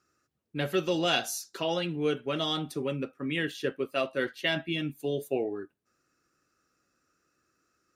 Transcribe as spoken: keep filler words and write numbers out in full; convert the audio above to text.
Nevertheless, Collingwood went on to win the premiership without their champion full forward.